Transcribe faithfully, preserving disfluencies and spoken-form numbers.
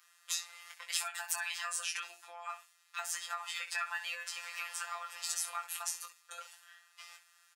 Ich wollte gerade sagen, ich hasse Styropor. Hasse ich auch. Ich krieg da immer negative Gänsehaut, wenn ich das so anfasse. So, äh.